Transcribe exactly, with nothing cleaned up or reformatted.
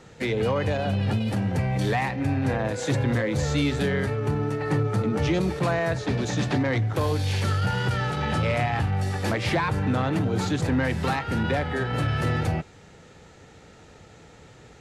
Aorta, in Latin, uh, Sister Mary Caesar. In gym class, it was Sister Mary Coach. Yeah, my shop nun was Sister Mary Black and Decker.